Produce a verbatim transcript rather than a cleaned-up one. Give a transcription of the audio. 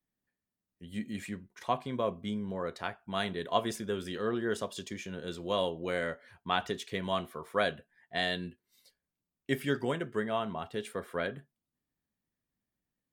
you if you're talking about being more attack-minded, obviously there was the earlier substitution as well where Matic came on for Fred. And if you're going to bring on Matic for Fred,